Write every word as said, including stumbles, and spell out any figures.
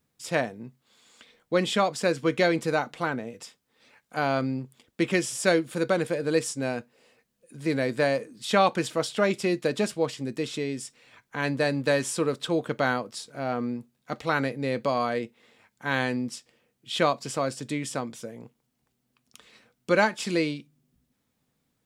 ten, when Sharp says we're going to that planet, um, because so for the benefit of the listener, you know, they're Sharp is frustrated. They're just washing the dishes, and then there's sort of talk about um, a planet nearby, and Sharp decides to do something. But actually,